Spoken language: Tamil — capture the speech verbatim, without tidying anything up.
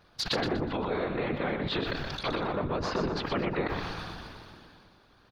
ஸ்டாண்டுக்கு போக லேட் ஆகிடுச்சு, அதனால் பஸ்ஸை மிஸ் பண்ணிட்டேன்.